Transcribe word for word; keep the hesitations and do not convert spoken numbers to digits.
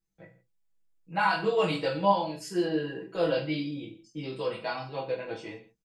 那如果你的梦是个人利益，例如说你刚刚说跟那个学